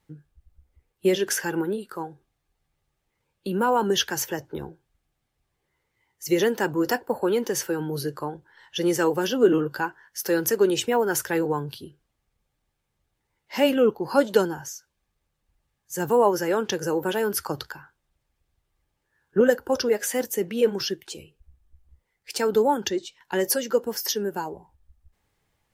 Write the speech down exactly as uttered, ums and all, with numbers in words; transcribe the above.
Jerzyk z harmonijką i mała myszka z fletnią. Zwierzęta były tak pochłonięte swoją muzyką, że nie zauważyły Lulka, stojącego nieśmiało na skraju łąki. — Hej, Lulku, chodź do nas! — zawołał zajączek, zauważając kotka. Lulek poczuł, jak serce bije mu szybciej. Chciał dołączyć, ale coś go powstrzymywało.